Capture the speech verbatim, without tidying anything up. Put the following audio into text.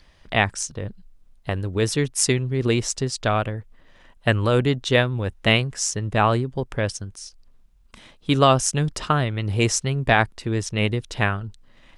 accident, and the wizard soon released his daughter and loaded Jem with thanks and valuable presents. He lost no time in hastening back to his native town